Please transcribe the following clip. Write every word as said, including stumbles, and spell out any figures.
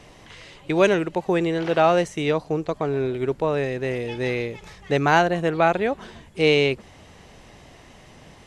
Y bueno, el Grupo Juvenil El Dorado decidió, junto con el grupo de, de, de, de madres del barrio, eh,